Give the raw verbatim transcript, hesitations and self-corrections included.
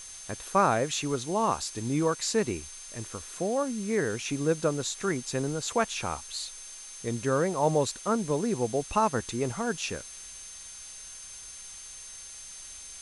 At five, she was lost in New York City, and for four years she lived on the streets and in the sweatshops, enduring almost unbelievable poverty and hardship.